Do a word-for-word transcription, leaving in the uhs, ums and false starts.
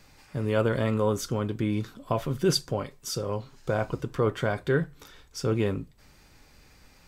and the other angle is going to be off of this point. So back with the protractor. So again,